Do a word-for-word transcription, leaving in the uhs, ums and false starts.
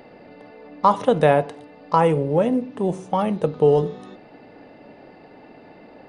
After that, I went to find the bowl